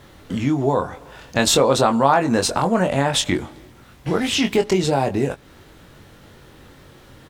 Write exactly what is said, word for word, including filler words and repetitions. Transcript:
You were. And so as I'm writing this, I want to ask you, where did you get these ideas?